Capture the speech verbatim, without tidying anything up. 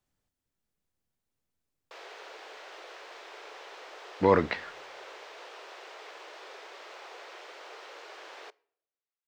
برج.